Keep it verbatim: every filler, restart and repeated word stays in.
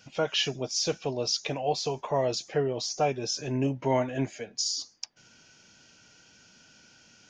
Infection with syphilis can also cause periostitis in newborn infants.